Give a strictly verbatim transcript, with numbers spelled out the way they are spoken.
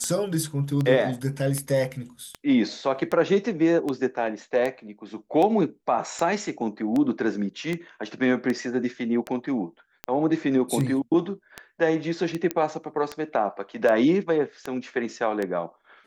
São desse conteúdo, é, os detalhes técnicos. Isso, só que para a gente ver os detalhes técnicos, o como passar esse conteúdo, transmitir, a gente primeiro precisa definir o conteúdo. Então vamos definir o conteúdo, Sim. daí disso a gente passa para a próxima etapa, que daí vai ser um diferencial legal.